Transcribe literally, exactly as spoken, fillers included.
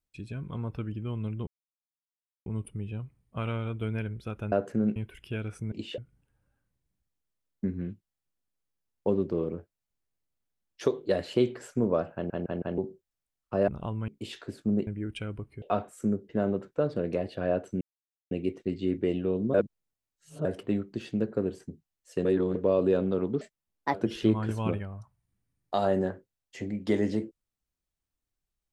diyeceğim ama tabii ki de onları da unutmayacağım. Ara ara dönerim zaten Hayatının Türkiye arasında. iş. Hı hı. O da doğru. Çok ya şey kısmı var. Hani hani, hani hani bu hayat Almanya iş kısmını bir uçağa bakıyor. aksını planladıktan sonra gerçi hayatın ne getireceği belli olmaz. Belki de yurt dışında kalırsın. Seni onu bağlayanlar olur. Artık şey İhtimali var kısmı. ya. Aynen. Çünkü gelecek